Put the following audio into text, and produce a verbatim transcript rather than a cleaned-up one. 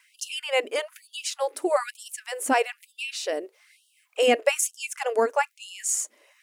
entertaining an informational tour with ease of insight information. And basically it's going to work like this.